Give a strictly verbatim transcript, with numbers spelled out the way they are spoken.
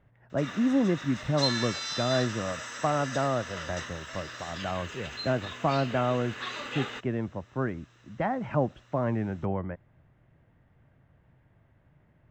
Like, even if you tell them, look, guys are five dollars, and back then it's like five dollars. Yeah. Guys are five dollars, chicks get in for free. That helps finding a doorman.